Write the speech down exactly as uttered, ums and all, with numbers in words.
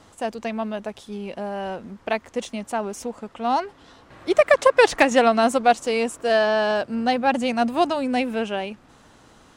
Tutaj mamy taki e, praktycznie cały suchy klon. I taka czapeczka zielona, zobaczcie, jest e, najbardziej nad wodą i najwyżej.